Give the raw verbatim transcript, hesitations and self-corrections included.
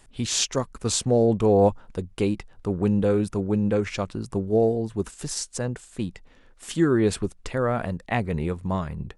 He struck the small door, the gate, the windows, the window shutters, the walls, with fists and feet, furious with terror and agony of mind.